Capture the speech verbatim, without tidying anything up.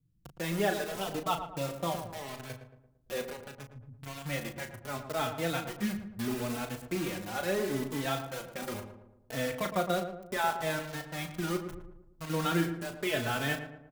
Sen gäller den här debatten som har några medier framförallt gällande utlånade spelare i, i Allsvenskan då. Eh, kortfattat ska en, en klubb som lånar ut en spelare